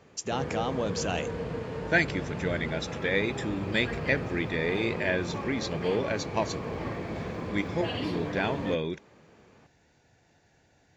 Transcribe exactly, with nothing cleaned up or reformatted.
dot com website. Thank you for joining us today to make every day as reasonable as possible. We hope you will download